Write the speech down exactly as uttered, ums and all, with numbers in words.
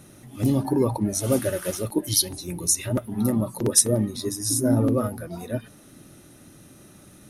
Abanyamakuru bakomeza bagaragaza ko izo ngingo zihana umunyamakuru wasebanije zizababangamira